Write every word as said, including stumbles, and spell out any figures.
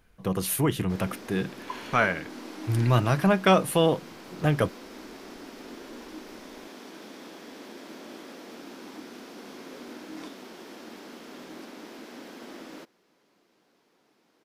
って私すごい広めたくて、はい。まあなかなかそうなんか